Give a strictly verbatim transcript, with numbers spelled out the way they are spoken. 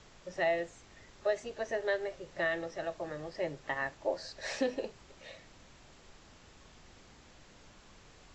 O sea, es, pues sí, pues es más mexicano, o sea, lo comemos en tacos.